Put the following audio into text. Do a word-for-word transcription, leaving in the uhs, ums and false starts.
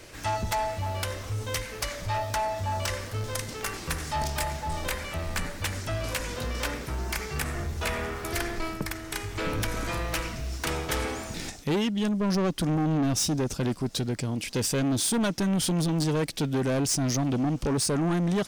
Et bien le bonjour à tout le monde, merci d'être à l'écoute de quarante-huit F M. Ce matin nous sommes en direct de la Halle Saint-Jean de Mende pour le salon Aime Lire